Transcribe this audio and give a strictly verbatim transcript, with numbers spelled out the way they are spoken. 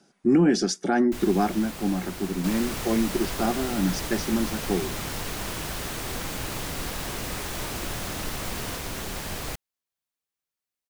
No és estrany trobar-ne com a recobriment o incrustada en espècimens de coure.